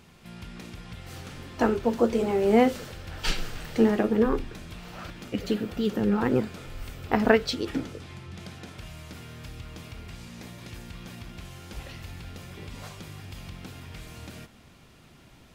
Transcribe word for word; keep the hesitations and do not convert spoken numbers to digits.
Tampoco tiene bidet. Claro que no. Es chiquitito el baño. Es re chiquito.